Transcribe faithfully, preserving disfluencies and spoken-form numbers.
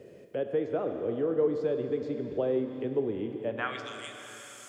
At face value, a year ago he said he thinks he can play in the league, and now he's not.